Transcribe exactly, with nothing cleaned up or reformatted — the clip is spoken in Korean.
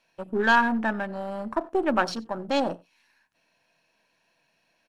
골라야 한다면은 커피를 마실 건데,